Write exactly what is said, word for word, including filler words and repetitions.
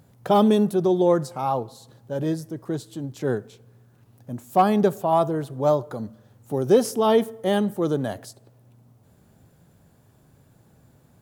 Come into the Lord's house, that is the Christian church, and find a Father's welcome for this life and for the next.